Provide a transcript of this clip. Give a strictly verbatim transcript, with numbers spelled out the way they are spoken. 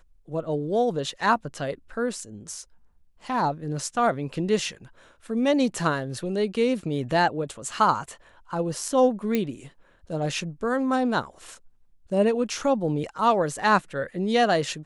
what a wolvish appetite persons have in a starving condition. For many times when they gave me that which was hot, I was so greedy that I should burn my mouth, that it would trouble me hours after, and yet I should